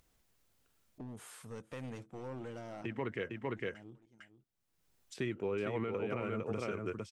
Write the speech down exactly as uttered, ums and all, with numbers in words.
Uf, depende, puedo volver a... ¿Y por qué? ¿Y por qué? Sí, podría volver otra vez al presente.